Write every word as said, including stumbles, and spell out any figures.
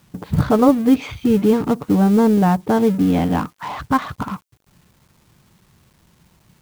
Texleḍ deg-s tidi akked waman n leɛṭer i d-yerra, ḥqa ḥqa.